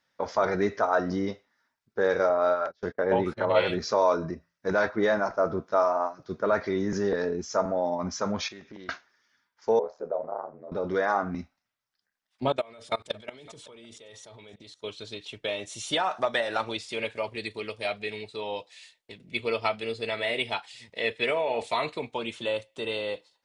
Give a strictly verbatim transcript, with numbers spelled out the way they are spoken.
o fare dei tagli per eh, cercare di Ok. ricavare dei soldi. E da qui è nata tutta, tutta la crisi e siamo- ne siamo usciti forse da un anno, da due anni. Madonna santa, è veramente fuori di testa come discorso se ci pensi. Sia, vabbè, la questione proprio di quello che è avvenuto, eh, di quello che è avvenuto in America, eh, però fa anche un po' riflettere